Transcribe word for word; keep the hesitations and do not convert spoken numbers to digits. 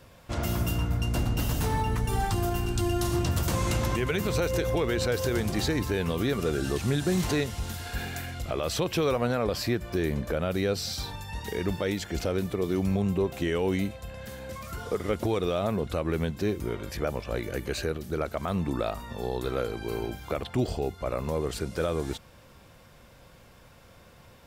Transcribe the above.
Bienvenidos a este jueves, a este veintiséis de noviembre del dos mil veinte, a las ocho de la mañana, a las siete en Canarias, en un país que está dentro de un mundo que hoy recuerda notablemente, vamos, hay, hay que ser de la camándula o de la o cartujo para no haberse enterado que